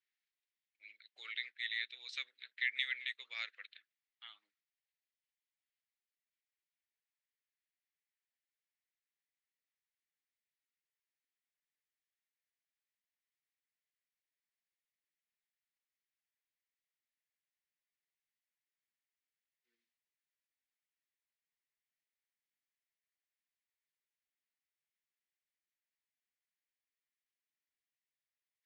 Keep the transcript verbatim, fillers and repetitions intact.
उनका cold drink P लिए तो वो सब किडनी विडनी को बाहर पड़ते हैं। हाँ।